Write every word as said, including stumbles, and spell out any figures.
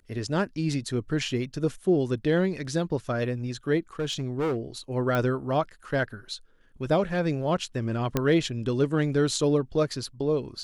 It is not easy to appreciate to the full the daring exemplified in these great crushing rolls, or rather rock crackers, without having watched them in operation delivering their solar plexus blows.